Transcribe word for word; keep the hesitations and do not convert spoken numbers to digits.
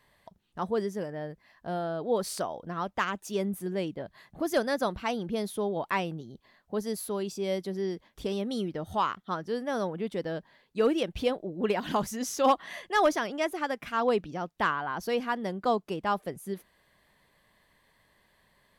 然后或者是可能呃握手，然后搭肩之类的，或是有那种拍影片说我爱你，或是说一些就是甜言蜜语的话，哈，就是那种我就觉得有一点偏无聊，老实说。那我想应该是他的咖位比较大啦，所以他能够给到粉丝